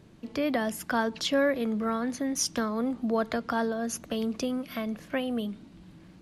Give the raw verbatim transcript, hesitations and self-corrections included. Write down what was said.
Did are sculpture in bronze and stone, watercolors, painting and framing.